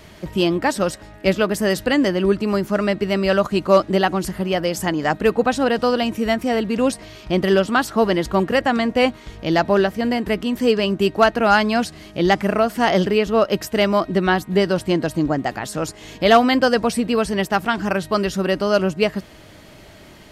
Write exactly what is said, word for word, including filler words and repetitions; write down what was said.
cien casos. Es lo que se desprende del último informe epidemiológico de la Consejería de Sanidad. Preocupa sobre todo la incidencia del virus entre los más jóvenes, concretamente en la población de entre quince y veinticuatro años, en la que roza el riesgo extremo de más de doscientos cincuenta casos. El aumento de positivos en esta franja responde sobre todo a los viajes